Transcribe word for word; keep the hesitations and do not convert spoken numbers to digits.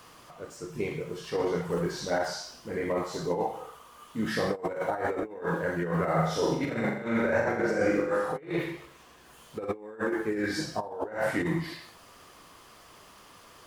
That's the theme that was chosen for this Mass many months ago. You shall know that I, the Lord, am your God. So even when the heavens and the earth quake, the Lord is our refuge.